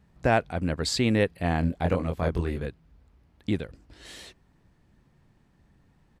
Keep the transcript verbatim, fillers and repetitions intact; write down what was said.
that. I've never seen it, and I don't know if I believe it either.